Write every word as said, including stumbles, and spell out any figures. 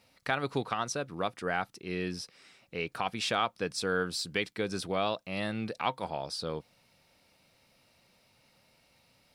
Kind of a cool concept. Rough Draft is a coffee shop that serves baked goods as well and alcohol. So